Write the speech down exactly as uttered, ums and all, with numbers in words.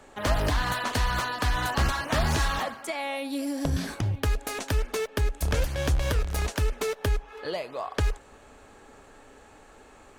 How dare you? Let go.